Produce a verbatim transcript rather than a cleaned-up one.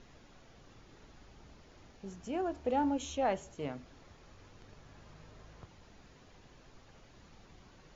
Сделать прямо счастье.